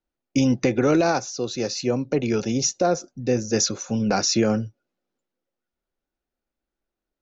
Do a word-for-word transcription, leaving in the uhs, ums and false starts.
Integró la Asociación Periodistas desde su fundación.